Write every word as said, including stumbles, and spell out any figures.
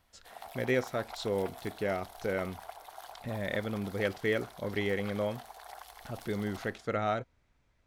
Med det sagt så tycker jag att eh, även om det var helt fel av regeringen då att be om ursäkt för det här,